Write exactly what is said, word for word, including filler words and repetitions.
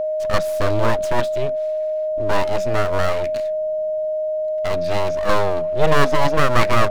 are somewhat thirsty, but it's not like I just, oh, you know, so it's not like I